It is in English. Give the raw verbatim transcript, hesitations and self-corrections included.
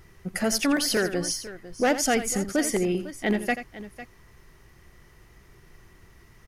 customer service, website simplicity, and effect.